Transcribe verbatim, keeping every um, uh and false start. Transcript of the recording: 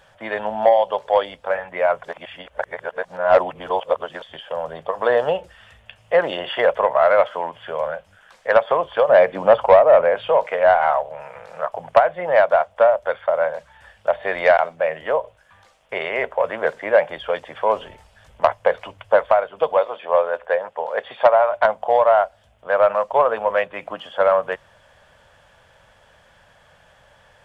in un modo, poi prendi altri dieci perché nella ruggine rossa così ci sono dei problemi e riesci a trovare la soluzione. E la soluzione è di una squadra adesso che ha un, una compagine adatta per fare la Serie A al meglio e può divertire anche i suoi tifosi, ma per, tut, per fare tutto questo ci vuole del tempo e ci sarà ancora, verranno ancora dei momenti in cui ci saranno dei